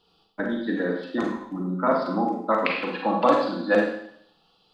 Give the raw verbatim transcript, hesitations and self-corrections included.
Родители в схемах коммуникации могут так вот щелчком пальцев взять